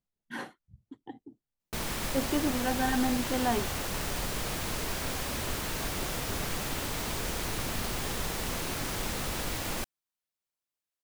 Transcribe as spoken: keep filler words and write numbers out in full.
Es que seguramente la